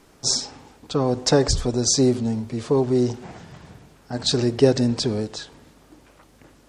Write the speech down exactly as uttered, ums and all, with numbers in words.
To our text for this evening before we actually get into it.